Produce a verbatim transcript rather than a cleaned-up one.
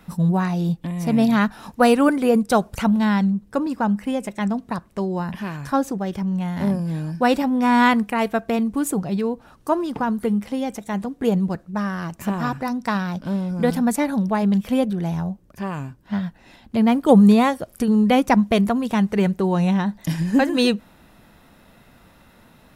ของวัยใช่ไหมคะวัยรุ่นเรียนจบทำงานก็มีความเครียดจากการต้องปรับตัวเข้าสู่วัยทำงานวัยทำงานกลายมาเป็นผู้สูงอายุก็มีความตึงเครียดจากการต้องเปลี่ยนบทบาทสภาพร่างกายโดยธรรมชาติของวัยมันเครียดอยู่แล้วค่ะดังนั้นกลุ่มนี้จึงได้จำเป็นต้องมีการเตรียมตัวไงคะก็จะมี